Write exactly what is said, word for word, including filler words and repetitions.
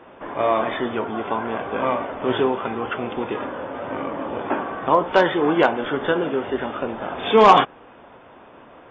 啊，还是友谊方面，对，嗯、都是有很多冲突点。嗯，对。然后，但是我演的时候真的就非常恨他。是吗？